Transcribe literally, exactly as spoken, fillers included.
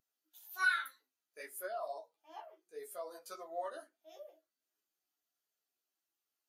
They fell. They fell into the water?